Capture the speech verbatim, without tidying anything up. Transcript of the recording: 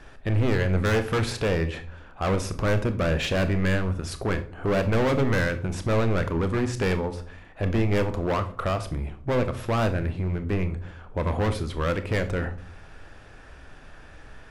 And here, in the very first stage, I was supplanted by a shabby man with a squint, who had no other merit than smelling like a livery stables and being able to walk across me, more like a fly than a human being, while the horses were at a canter.